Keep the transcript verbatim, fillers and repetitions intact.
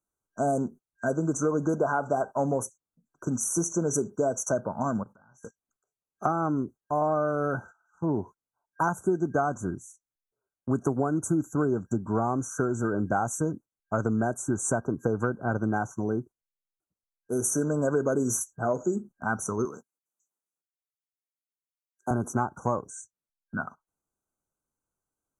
And I think it's really good to have that almost consistent as it gets type of arm with Bassitt. Um, are who after the Dodgers with the one, two, three of DeGrom, Scherzer, and Bassitt, are the Mets your second favorite out of the National League? Assuming everybody's healthy, absolutely. And it's not close. No.